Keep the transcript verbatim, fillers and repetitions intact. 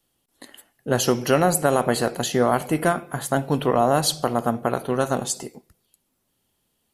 Les subzones de la vegetació àrtica estan controlades per la temperatura de l'estiu.